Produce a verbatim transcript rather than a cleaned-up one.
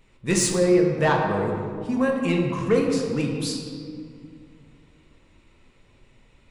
This way and that way, he went in great leaps.